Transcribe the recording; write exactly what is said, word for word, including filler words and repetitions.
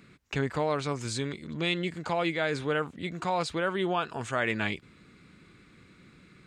Can we call ourselves the Zoom? Lynn, you can call you guys whatever. You can call us whatever you want on Friday night.